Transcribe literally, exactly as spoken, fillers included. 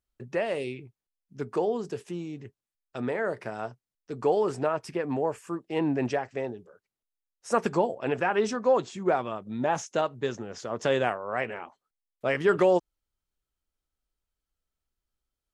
Today, the goal is to feed America. The goal is not to get more fruit in than Jack Vandenberg. It's not the goal. And if that is your goal, it's you have a messed up business. I'll tell you that right now. Like if your goal